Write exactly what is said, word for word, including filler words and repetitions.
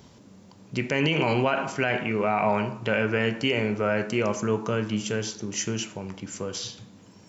Depending on what flight you are on the availability and variety of local dishes to choose from differs